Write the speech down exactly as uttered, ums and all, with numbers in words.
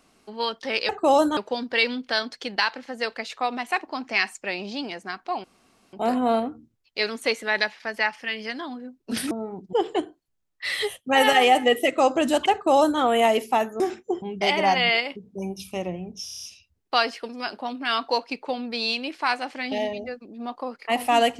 Eu voltei, eu, eu comprei um tanto que dá pra fazer o cachecol, mas sabe quando tem as franjinhas na ponta? Uhum. Eu não sei se vai dar pra fazer a franja não, viu? Hum. Mas aí às vezes você compra de outra cor, não, e aí faz um, um degradê é. bem diferente. Pode comprar uma cor que combine e faz a franjinha é. de uma cor que Aí combine. Fala que